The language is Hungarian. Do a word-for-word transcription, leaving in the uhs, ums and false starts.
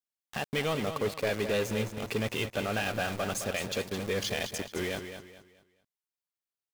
Hát még annak, hogy kell vigyázni, akinek éppen a lábán van a szerencsetündér sárcipője.